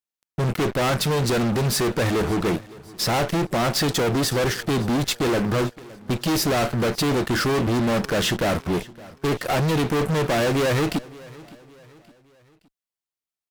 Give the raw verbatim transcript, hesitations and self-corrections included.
उनके पांचवें जन्मदिन से पहले हो गई। साथ ही पांच से चौबीस वर्ष के बीच के लगभग इक्कीस लाख बच्चे व किशोर भी मौत का शिकार हुए। एक अन्य रिपोर्ट में पाया गया है कि